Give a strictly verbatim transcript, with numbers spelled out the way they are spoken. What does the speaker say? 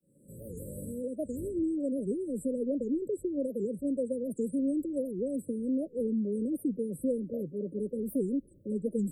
La Cataluña, buenos días. El Ayuntamiento asegura que los centros de abastecimiento de agua están en buena situación, pero por precaución hay que